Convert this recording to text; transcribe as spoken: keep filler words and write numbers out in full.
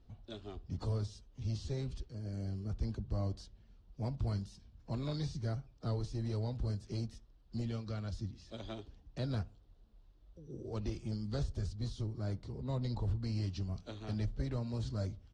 Uh-huh. Because he saved, um, I think, about one point, on non-Siga, I would say we are one point eight million Ghana cedis. Uh-huh. And uh, what the investors be so like, not in Kofi Juma, and they've paid almost like